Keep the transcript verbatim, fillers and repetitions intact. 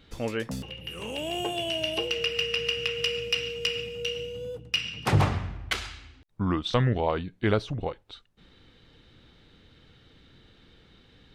Étranger. Le samouraï et la soubrette.